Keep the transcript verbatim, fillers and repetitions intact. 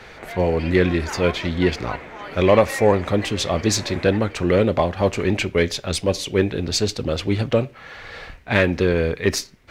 for nearly thirty years now. A lot of foreign countries are visiting Denmark to learn about how to integrate as much wind in the system as we have done. And uh, it's